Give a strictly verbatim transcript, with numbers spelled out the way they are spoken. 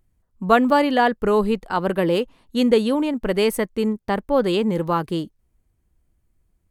பன்வாரிலால் புரோஹித் அவர்களே இந்த யூனியன் பிரதேசத்தின் தற்போதைய நிர்வாகி.